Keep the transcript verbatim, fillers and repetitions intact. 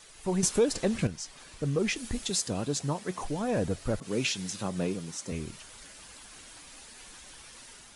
For his first entrance, the motion picture star does not require the preparations that are made on the stage.